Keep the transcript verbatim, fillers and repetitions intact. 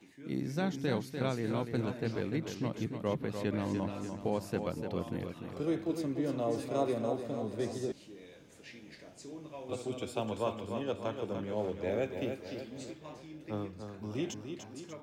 I zašto je Australian Open za tebe lično i profesionalno poseban turnir? Prvi put sam bio na Australian Openu u dve hiljade da slučaj samo dva turnira, tako da mi je ovo deveti. Lično